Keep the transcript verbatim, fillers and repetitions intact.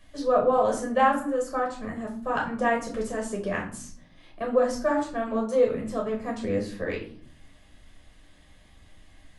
This is what Wallace and thousands of Scotchmen have fought and died to protest against, and what Scotchmen will do until their country is free.